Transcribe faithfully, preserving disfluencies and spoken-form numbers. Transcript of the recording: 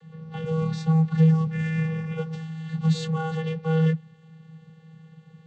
Alors sans préambule, au soir des balles.